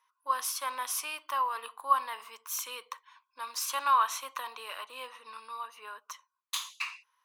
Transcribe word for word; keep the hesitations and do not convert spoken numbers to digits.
Wasichana sita walikuwa na vitu sita, na msichana wa sita ndiye aliyevinunua vyote.